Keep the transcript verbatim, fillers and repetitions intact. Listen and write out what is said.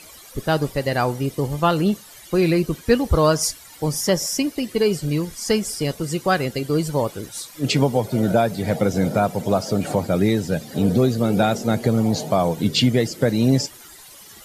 O deputado federal Vitor Valim foi eleito pelo P R O S com sessenta e três mil seiscentos e quarenta e dois votos. Eu tive a oportunidade de representar a população de Fortaleza em dois mandatos na Câmara Municipal e tive a experiência